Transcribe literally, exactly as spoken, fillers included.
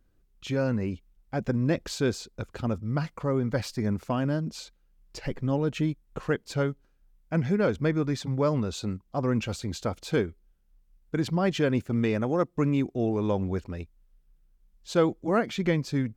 journey at the nexus of kind of macro investing and finance, technology, crypto, and who knows, maybe we'll do some wellness and other interesting stuff too. But it's my journey for me, and I want to bring you all along with me. So we're actually going to